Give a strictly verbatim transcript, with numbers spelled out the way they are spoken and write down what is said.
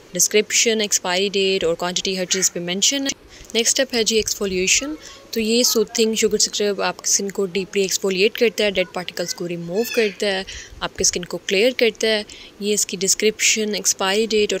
Description, expiry date और quantity हर चीज़ पे mention है। नेक्स्ट स्टेप है जी एक्सफोलिएशन। तो ये सूथिंग शुगर स्क्रब आपकी स्किन को डीपली एक्सफोलिएट करता है, डेड पार्टिकल्स को रिमूव करता है, आपके स्किन को क्लियर करता है। ये इसकी डिस्क्रिप्शन, एक्सपायरी डेट और